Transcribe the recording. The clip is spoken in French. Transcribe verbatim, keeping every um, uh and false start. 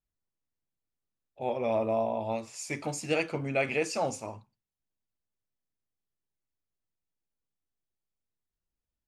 Oh là là, c'est considéré comme une agression, ça.